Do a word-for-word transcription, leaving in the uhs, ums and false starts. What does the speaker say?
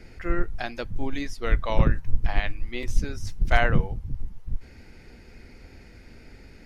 The doctor and the police were called, and Missus Farrow